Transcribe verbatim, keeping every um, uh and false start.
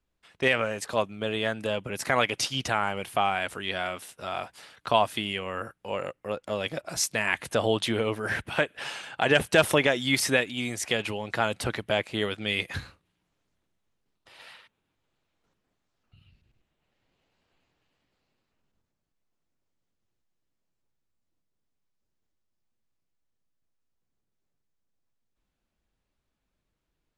They have a, it's called merienda, but it's kind of like a tea time at five where you have uh, coffee or, or or or like a, a snack to hold you over. But I def definitely got used to that eating schedule and kind of took it back here with me.